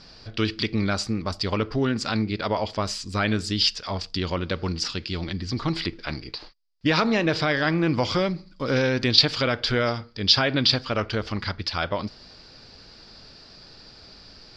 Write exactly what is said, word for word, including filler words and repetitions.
durchblicken lassen, was die Rolle Polens angeht, aber auch was seine Sicht auf die Rolle der Bundesregierung in diesem Konflikt angeht. Wir haben ja in der vergangenen Woche äh, den Chefredakteur, den scheidenden Chefredakteur von Kapital bei uns.